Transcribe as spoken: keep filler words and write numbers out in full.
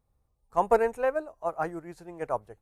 component level or are you reasoning at object?